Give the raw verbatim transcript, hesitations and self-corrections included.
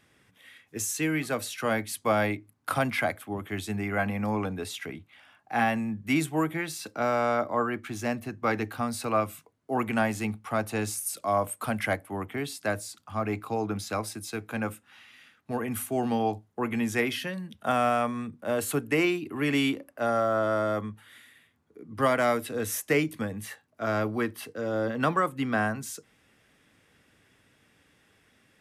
A series of strikes by contract workers in the Iranian oil industry. And these workers uh, are represented by the Council of Organizing Protests of Contract Workers. That's how they call themselves. It's a kind of more informal organization. Um, uh, so they really um, brought out a statement uh, with uh, a number of demands.